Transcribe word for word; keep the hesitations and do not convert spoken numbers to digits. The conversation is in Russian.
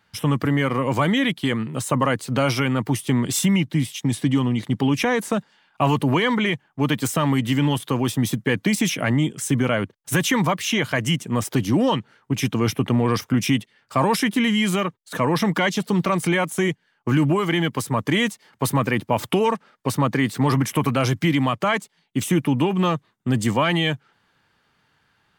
что, например, в Америке собрать даже, допустим, семитысячный стадион у них не получается, а вот Уэмбли, вот эти самые девяносто-восемьдесят пять тысяч, они собирают. Зачем вообще ходить на стадион, учитывая, что ты можешь включить хороший телевизор с хорошим качеством трансляции, в любое время посмотреть, посмотреть повтор, посмотреть, может быть, что-то даже перемотать, и все это удобно на диване.